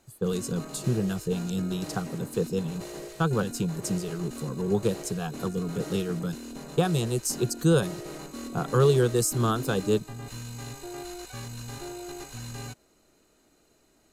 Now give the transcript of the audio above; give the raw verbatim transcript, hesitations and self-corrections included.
The Phillies up two to nothing in the top of the fifth inning. Talk about a team that's easy to root for, but we'll get to that a little bit later. But yeah, man, it's it's good. Uh, earlier this month, I did